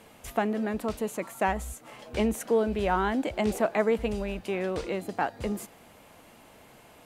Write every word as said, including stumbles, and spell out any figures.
It's fundamental to success in school and beyond, and so everything we do is about